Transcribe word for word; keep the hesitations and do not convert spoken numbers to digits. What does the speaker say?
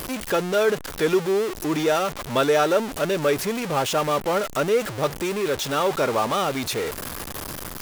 કન્નડ, તેલુગુ, ઉડિયા, મલયાલમ અને મૈથિલી ભાષામાં પણ અનેક ભક્તિની રચનાઓ કરવામાં આવી છે.